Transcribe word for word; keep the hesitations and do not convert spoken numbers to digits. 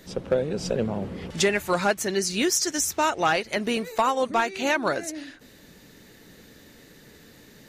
Surprise anymore. Jennifer Hudson is used to the spotlight and being followed by cameras.